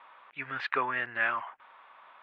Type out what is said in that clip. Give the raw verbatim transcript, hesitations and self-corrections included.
You must go in now.